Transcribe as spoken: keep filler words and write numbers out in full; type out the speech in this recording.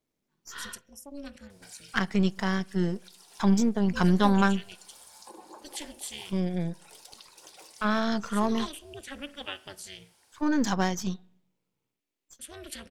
진짜 헛소리만 하는 거지. 아, 그니까 그 정신적인 감정만. 그치 그치. 응, 응. 아, 그러면 손도, 손도 잡을까 말까지. 손은 잡아야지. 손도 잡